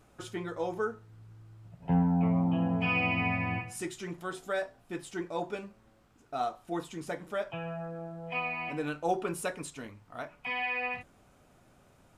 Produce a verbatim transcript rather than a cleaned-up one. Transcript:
First finger over. Sixth string first fret, fifth string open, uh, fourth string second fret, and then an open second string, all right?